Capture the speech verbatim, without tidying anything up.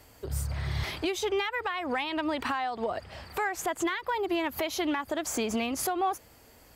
You should never buy randomly piled wood. First, that's not going to be an efficient method of seasoning, so most